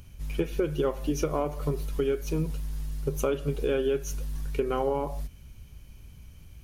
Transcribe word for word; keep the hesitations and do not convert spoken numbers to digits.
Griffe, die auf diese Art konstruiert sind, bezeichnet er jetzt genauer